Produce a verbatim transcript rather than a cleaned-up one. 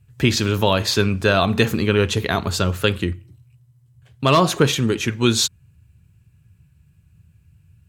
piece of advice, and uh, I'm definitely going to go check it out myself. Thank you. My last question, Richard, was